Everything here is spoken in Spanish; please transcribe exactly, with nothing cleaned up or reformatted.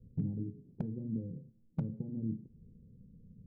nariz es donde se pone el